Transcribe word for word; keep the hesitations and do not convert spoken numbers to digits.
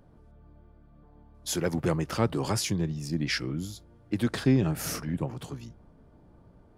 Cela vous permettra de rationaliser les choses et de créer un flux dans votre vie.